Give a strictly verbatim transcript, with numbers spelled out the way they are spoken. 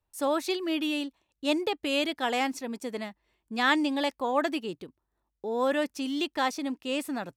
Social മീഡിയയിൽ എൻറെ പേര് കളയാൻ ശ്രമിച്ചതിന് ഞാൻ നിങ്ങളെ കോടതി കേറ്റും. ഓരോ ചില്ലിക്കാശിനും കേസ് നടത്തും.